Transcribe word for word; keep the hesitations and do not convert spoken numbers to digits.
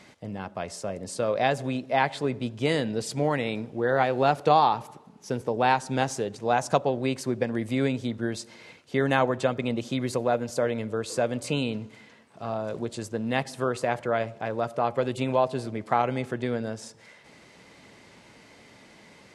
and not by sight. And so as we actually begin this morning where I left off since the last message, the last couple of weeks we've been reviewing Hebrews. Here now we're jumping into Hebrews eleven, starting in verse seventeen, uh, which is the next verse after I, I left off. Brother Gene Walters will be proud of me for doing this.